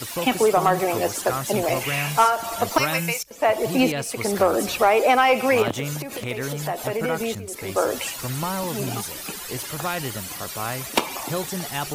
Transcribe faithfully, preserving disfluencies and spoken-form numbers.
I can't believe I'm arguing this, but anyway. Uh, a plan with basis set is easy to converge, right? And I agree, it's a stupid basis set, but it is easy to converge. For Mile of Music is provided in part by Hilton Apple